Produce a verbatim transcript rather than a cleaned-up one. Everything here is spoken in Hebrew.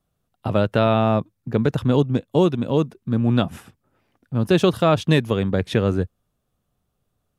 אבל אתה גם בטח מאוד מאוד מאוד ממונף. ואני רוצה לשאול אותך שני דברים בהקשר הזה.